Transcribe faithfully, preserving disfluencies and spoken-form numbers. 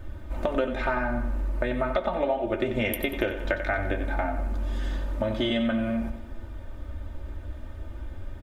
ต้องเดินทางไปมาก็ต้องระวังอุบัติเหตุที่เกิดจากการเดินทางบางทีมัน